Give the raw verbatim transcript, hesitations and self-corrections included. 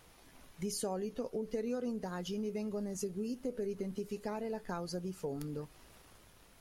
Di solito ulteriori indagini vengono eseguite per identificare la causa di fondo.